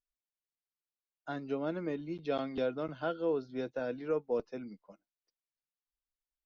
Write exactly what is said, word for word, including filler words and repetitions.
انجمن ملی جهانگردان حق عضویت علی را باطل میکند.